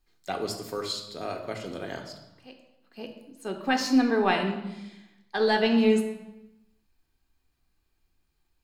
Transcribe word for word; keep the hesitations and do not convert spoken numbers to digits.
That was the first uh, question that I asked. Okay. Okay. So question number one, eleven years